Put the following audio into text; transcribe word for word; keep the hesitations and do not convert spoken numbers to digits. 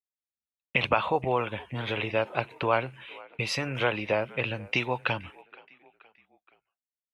El bajo Volga en realidad actual es en realidad el antiguo Kama.